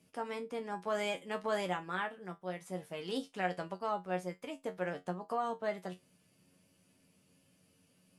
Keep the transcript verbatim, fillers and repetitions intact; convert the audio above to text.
básicamente no poder, no poder amar, no poder ser feliz. Claro, tampoco vas a poder ser triste, pero tampoco vas a poder estar